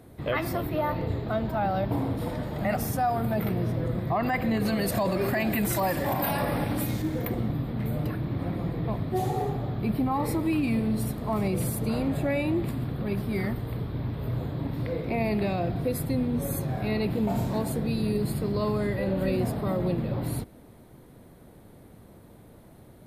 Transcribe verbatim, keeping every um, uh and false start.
I'm Sophia. I'm Tyler. And this is our mechanism. Our mechanism is called the crank and slider. Oh. It can also be used on a steam train right here, and uh, pistons, and it can also be used to lower and raise car windows.